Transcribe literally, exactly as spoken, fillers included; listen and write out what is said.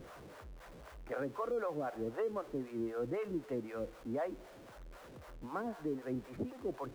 que recorro los barrios de Montevideo, del interior, y hay más del veinticinco por